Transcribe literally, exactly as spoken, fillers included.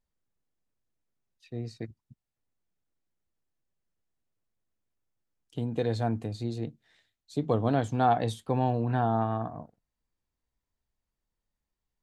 Sí, sí. Qué interesante, sí, sí. Sí, pues bueno, es una, es como una,